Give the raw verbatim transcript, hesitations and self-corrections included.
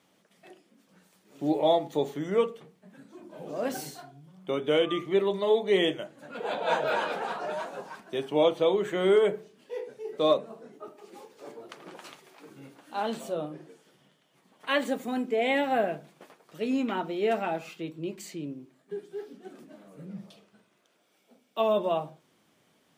Du arm verführt. Was? Da dürfte ich wieder noch gehen. Das war so schön. Da. Also, also von der Primavera steht nichts hin. Aber